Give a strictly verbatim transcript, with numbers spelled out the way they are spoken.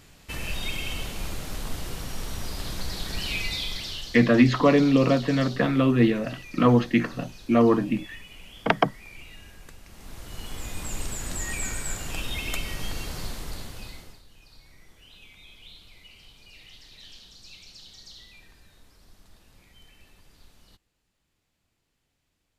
Eta diskoaren lorratzen artean lau deiadar, lau ostikada, lau erditze.